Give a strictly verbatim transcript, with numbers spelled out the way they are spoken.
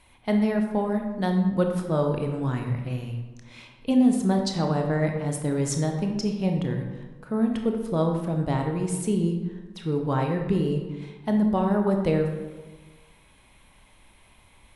and therefore none would flow in wire A. Inasmuch, however, as there is nothing to hinder, current would flow from battery C through wire B, and the bar would therefore